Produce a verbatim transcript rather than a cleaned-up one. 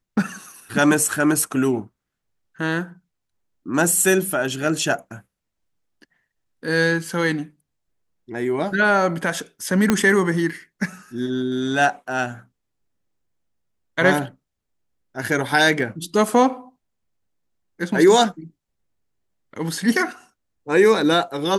خامس خامس كلو. ها. مثل في اشغال شقة. آه، ثواني. ايوه. ده بتاع ش... سمير وشهير وبهير. لا. عرفت. ها. اخر حاجة. مصطفى. اسمه مصطفى ايوه. ابو سريع. ايوه لا غلط.